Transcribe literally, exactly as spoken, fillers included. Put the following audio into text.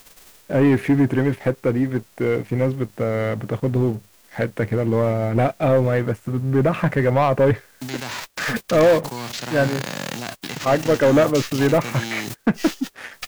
اي في بيترمي في حته دي بت... في ناس بت... بتاخده في حته كده اللي هو لا ما بس بيضحك يا جماعه طيب. بيضحك. اه هو بصراحة يعني لا الإفيه عاجبك او لا بس بيضحك. كان